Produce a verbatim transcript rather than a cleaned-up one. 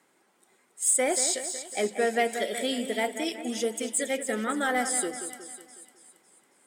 Sèches, elles peuvent être réhydratées ou jetées directement dans la soupe.